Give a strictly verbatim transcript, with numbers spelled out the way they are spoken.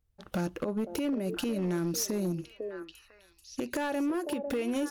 pat obi timme ki i nam Seine. I kare ma kipenye